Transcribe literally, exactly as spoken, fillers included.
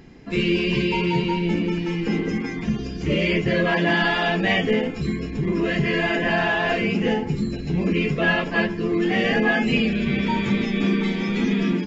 සේදවලා මැද ගුවන අරායිද මුනිපා පතුල වදින්